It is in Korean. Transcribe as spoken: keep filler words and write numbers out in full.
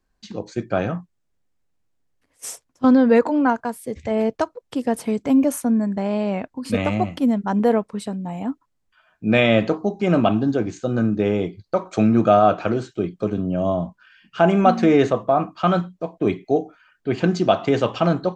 없을까요? 저는 외국 나갔을 때 떡볶이가 제일 땡겼었는데, 혹시 네. 떡볶이는 만들어 보셨나요? 네, 떡볶이는 만든 적 있었는데 떡 종류가 다를 수도 있거든요. 음, 한인마트에서 빠- 파는 떡도 있고 또 현지 마트에서 파는